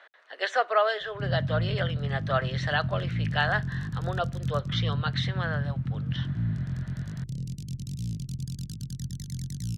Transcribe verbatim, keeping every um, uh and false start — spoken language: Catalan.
Aquesta prova és obligatòria i eliminatòria i serà qualificada amb una puntuació màxima de deu punts.